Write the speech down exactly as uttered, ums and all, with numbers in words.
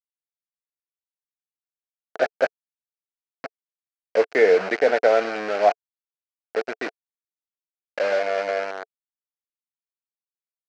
أوكي، أدّيك أنا كمان واحدة. بُص يا سيدي، آآ